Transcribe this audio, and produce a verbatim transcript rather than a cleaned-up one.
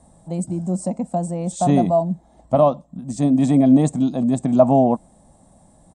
di dusse che fase sì, bon. Però disegna il nostro lavoro